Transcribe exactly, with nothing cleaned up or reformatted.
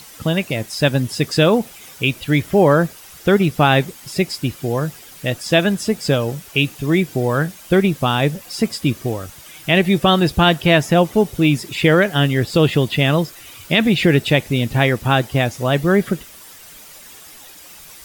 Clinic at seven six zero, eight three four, three five six four. That's seven six zero, eight three four, three five six four. And if you found this podcast helpful, please share it on your social channels and be sure to check the entire podcast library for